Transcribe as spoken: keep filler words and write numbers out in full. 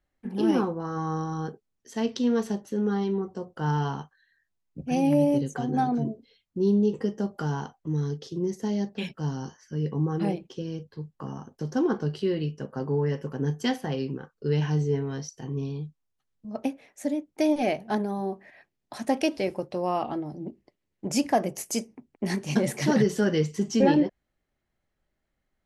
今はい。は、最近はさつまいもとか、何食べてえー、そるかな。あと、んなの。ニンニクとか、まあ、絹さやとか、そういうお豆はい。系とか、あとトマト、キュウリとか、ゴーヤとか、夏野菜今、植え始めましたね。え、それって、あの、畑ということは、あの、直で土、なんていうんですあ、か、そうです、そうです。土にね。プラン、